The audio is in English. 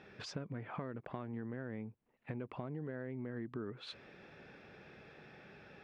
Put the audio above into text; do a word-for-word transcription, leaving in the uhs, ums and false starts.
have set my heart upon your marrying, and upon your marrying Mary Bruce.